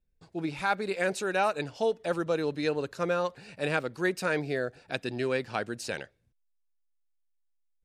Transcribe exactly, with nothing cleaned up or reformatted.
We'll be happy to answer it out and hope everybody will be able to come out and have a great time here at the Newegg Hybrid Center.